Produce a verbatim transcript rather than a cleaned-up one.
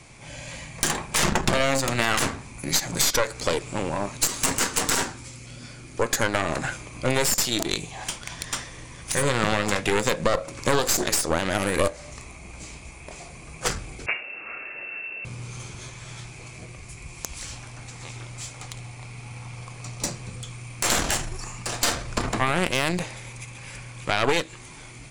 But as of now, we just have the strike plate unlocked or turned on. And this T V, I really don't know what I'm going to do with it, but it looks nice the way I mounted it. Alright, and that'll be it.